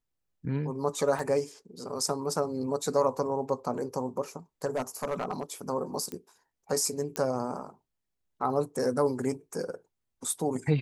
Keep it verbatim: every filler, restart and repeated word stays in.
مم. والماتش رايح جاي، زي مثلا مثلا ماتش دوري ابطال اوروبا بتاع الانتر والبرشا، ترجع تتفرج على ماتش في الدوري المصري، تحس ان انت عملت داون جريد اسطوري.